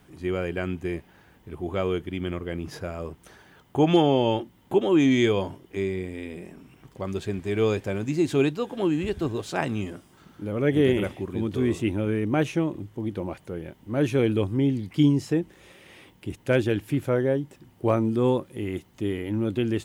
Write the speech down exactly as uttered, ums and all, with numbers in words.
lleva adelante el Juzgado de Crimen Organizado. ¿Cómo, cómo vivió eh, cuando se enteró de esta noticia y sobre todo cómo vivió estos dos años? La verdad que, como tú decís, ¿no? De mayo, un poquito más todavía, mayo del dos mil quince, que estalla el FIFA Gate, cuando este, en un hotel de